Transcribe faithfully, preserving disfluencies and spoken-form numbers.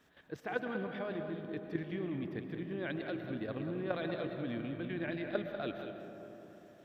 استعادوا منهم حوالي التريليون ومئتين، تريليون يعني ألف مليار، المليار يعني ألف مليون، المليون يعني ألف ألف.